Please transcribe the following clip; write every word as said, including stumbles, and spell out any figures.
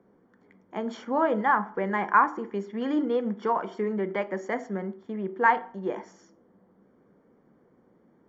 And sure enough, when I asked if he's really named George during the deck assessment, he replied yes.